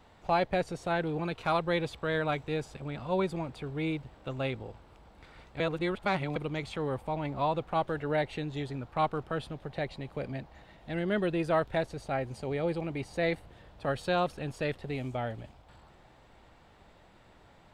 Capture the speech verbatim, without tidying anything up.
apply pesticide, we want to calibrate a sprayer like this, and we always want to read the label. And we're able to make sure we're following all the proper directions, using the proper personal protection equipment. And remember, these are pesticides, and so we always want to be safe to ourselves and safe to the environment.